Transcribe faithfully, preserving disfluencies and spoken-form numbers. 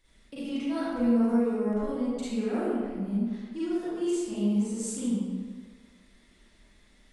If you do not bring over your opponent to your own opinion, you will at least gain his esteem.